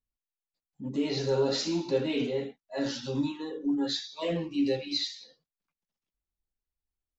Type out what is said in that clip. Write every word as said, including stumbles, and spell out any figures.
Des de la ciutadella es domina una esplèndida vista.